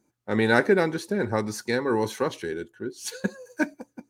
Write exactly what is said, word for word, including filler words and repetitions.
I mean, I could understand how the scammer was frustrated, Chris.